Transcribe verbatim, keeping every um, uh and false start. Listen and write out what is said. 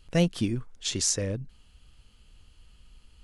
"Thank you," she said.